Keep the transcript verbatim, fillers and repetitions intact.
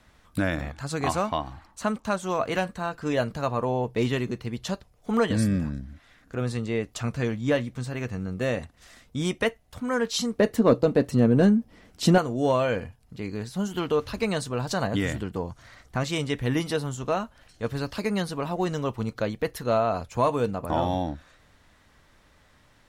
네. 네, 타석에서 아하. 삼 타수 일 안타 그 안타가 바로 메이저리그 데뷔 첫 홈런이었습니다. 음. 그러면서 이제 장타율 이 할 이 푼 사리가 됐는데 이 배, 홈런을 친 배트가 어떤 배트냐면은 지난 오월 이제 그 선수들도 타격 연습을 하잖아요. 예. 투수들도 당시에 이제 벨린저 선수가 옆에서 타격 연습을 하고 있는 걸 보니까 이 배트가 좋아 보였나 봐요. 어.